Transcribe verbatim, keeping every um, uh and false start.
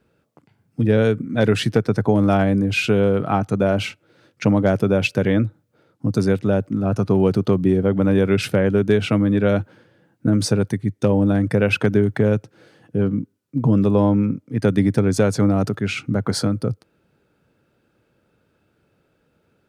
ugye erősítettetek online és átadás, csomagátadás terén. Ott azért lát, látható volt utóbbi években egy erős fejlődés, amennyire nem szeretik itt a online kereskedőket. Gondolom itt a digitalizáció nálatok is beköszöntött.